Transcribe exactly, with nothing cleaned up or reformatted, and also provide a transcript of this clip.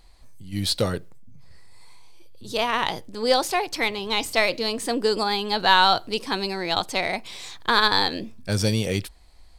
you start. Yeah, the wheels start turning. I start doing some Googling about becoming a realtor. Um, As any age